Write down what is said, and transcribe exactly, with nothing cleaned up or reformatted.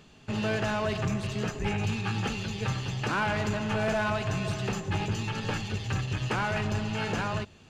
remembered how it used to be. I remembered how it used to be. I remembered how it